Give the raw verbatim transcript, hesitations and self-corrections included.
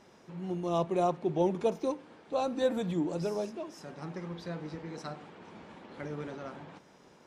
अपने आप को बाउंड करते हो तो I am there with you, otherwise no. सैद्धांतिक रूप से आप बीजेपी के साथ खड़े हुए नजर आ रहे हैं।